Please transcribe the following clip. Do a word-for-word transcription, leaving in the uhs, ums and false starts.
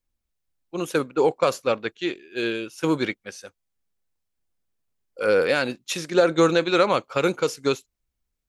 Bunun sebebi de o kaslardaki e, sıvı birikmesi. E, yani çizgiler görünebilir ama karın kası